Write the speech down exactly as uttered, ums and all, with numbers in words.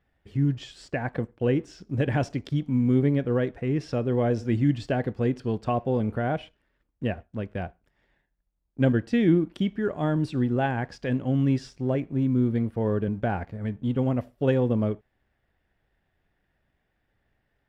huge stack of plates that has to keep moving at the right pace. Otherwise, the huge stack of plates will topple and crash. Yeah, like that. Number two, keep your arms relaxed and only slightly moving forward and back. I mean, you don't want to flail them out